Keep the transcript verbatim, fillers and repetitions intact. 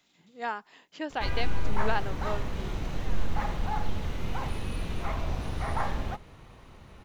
Yeah, she was like damn dulan over me.